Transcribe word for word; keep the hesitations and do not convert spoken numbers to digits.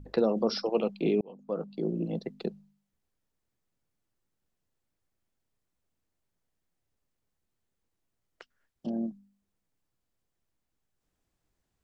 كده اخبار شغلك ايه واخبارك ايه ودنيتك كده؟ مم.